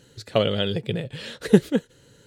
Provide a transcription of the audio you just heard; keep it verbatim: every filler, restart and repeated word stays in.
Just coming around licking it.